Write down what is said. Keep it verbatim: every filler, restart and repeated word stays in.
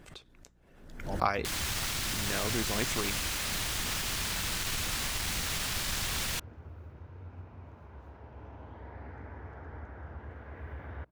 I... No, there's only three.